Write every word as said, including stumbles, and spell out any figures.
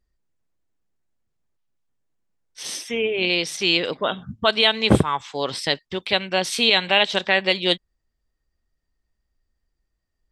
Sì, sì, qua- un po' di anni fa forse, più che andare, sì, andare a cercare degli oggetti.